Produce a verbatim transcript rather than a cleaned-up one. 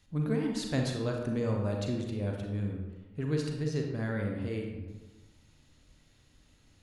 When Graham Spencer left the mill that Tuesday afternoon, it was to visit Marion Hayden.